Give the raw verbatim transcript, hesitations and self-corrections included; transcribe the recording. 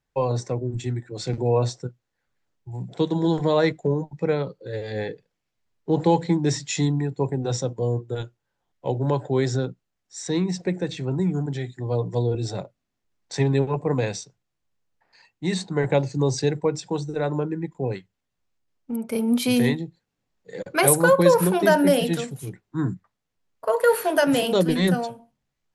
gosta, algum time que você gosta. Todo mundo vai lá e compra é, um token desse time, um token dessa banda, alguma coisa, sem expectativa nenhuma de que aquilo vai valorizar, sem nenhuma promessa. Isso no mercado financeiro pode ser considerado uma meme coin, Entendi. entende? É Mas alguma qual que é coisa o que não tem expectativa de fundamento? futuro. Hum, Qual que é o o fundamento, fundamento, então?